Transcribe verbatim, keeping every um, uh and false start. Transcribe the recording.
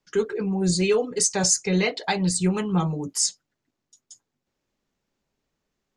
Stück im Museum ist das Skelett eines jungen Mammuts.